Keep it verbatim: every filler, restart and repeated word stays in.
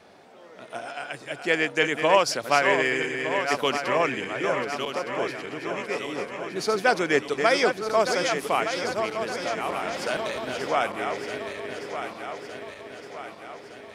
a, a chiedere delle cose, a fare dei, dei controlli, ma io non sono d'accordo. Mi sono svegliato e ho detto, ma io cosa ci faccio? Dice, guardi,